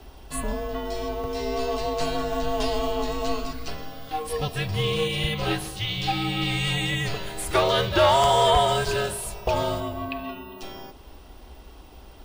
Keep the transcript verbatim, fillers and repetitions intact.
Спотемніми стів з календаря спав.